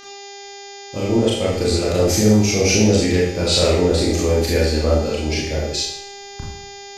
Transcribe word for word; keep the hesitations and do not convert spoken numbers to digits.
Algunas partes de la canción son señas directas a algunas influencias de bandas musicales.